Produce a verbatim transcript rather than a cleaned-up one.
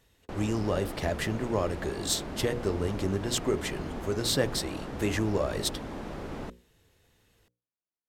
Real-life captioned eroticas. Check the link in the description for the sexy visualized.